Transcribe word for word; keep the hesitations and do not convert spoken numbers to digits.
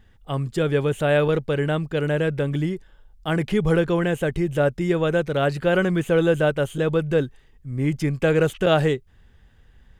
आमच्या व्यवसायावर परिणाम करणाऱ्या दंगली आणखी भडकवण्यासाठी जातीयवादात राजकारण मिसळलं जात असल्याबद्दल मी चिंताग्रस्त आहे.